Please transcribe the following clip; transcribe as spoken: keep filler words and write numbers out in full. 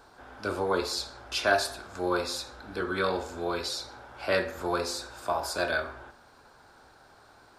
The voice, chest voice, the real voice, head voice, falsetto.